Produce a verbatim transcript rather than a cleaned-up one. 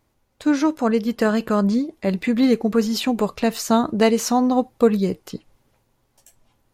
Toujours pour l'éditeur Ricordi, elle publie les compositions pour clavecin d'Alessandro Poglietti.